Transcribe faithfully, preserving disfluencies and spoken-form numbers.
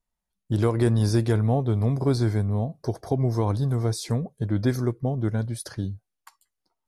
Il organise également de nombreux événements pour promouvoir l'innovation et le développement de l'industrie.